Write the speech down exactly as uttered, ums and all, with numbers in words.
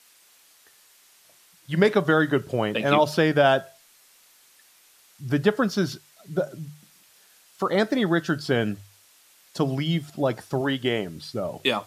You make a very good point. Thank and you. I'll say that the difference is the, for Anthony Richardson to leave like three games though. Yeah.